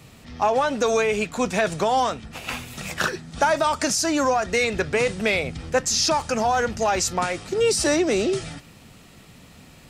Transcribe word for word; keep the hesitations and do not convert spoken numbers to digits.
I wonder where he could have gone. Dave, I can see you right there in the bed, man. That's a shocking hiding place, mate. Can you see me?